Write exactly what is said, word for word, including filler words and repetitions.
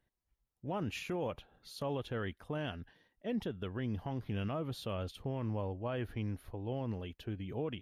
One short, solitary clown entered the ring honking an oversized horn while waving forlornly to the audience.